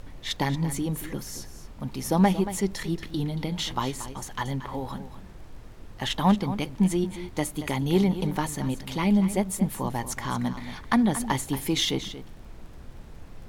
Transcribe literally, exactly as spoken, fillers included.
standen sie im Fluss, und die Sommerhitze trieb ihnen den Schweiß aus allen Poren. Erstaunt entdeckten sie, dass die Garnelen im Wasser mit kleinen Sätzen vorwärts kamen, anders als die Fische,